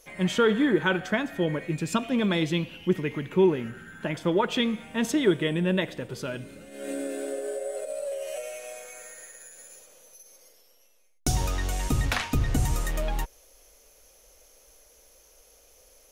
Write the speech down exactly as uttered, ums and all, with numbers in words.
and show you how to transform it into something amazing with liquid cooling. Thanks for watching, and see you again in the next episode.